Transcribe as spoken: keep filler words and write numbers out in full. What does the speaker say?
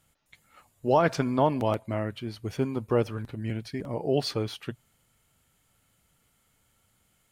White and non-white marriages within the Brethren community are also strict.